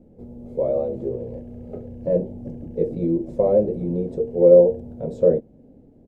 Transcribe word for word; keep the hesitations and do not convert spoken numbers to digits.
while I'm doing it. And if you find that you need to oil, I'm sorry,